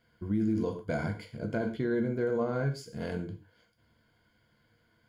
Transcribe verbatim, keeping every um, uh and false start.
really look back at that period in their lives and